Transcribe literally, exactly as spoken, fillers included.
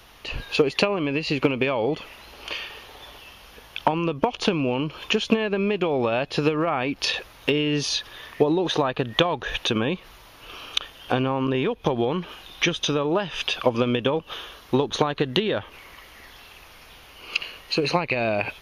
So it's telling me this is going to be old. On the bottom one, just near the middle there, to the right, is what looks like a dog to me. And on the upper one, just to the left of the middle, looks like a deer. So it's like a,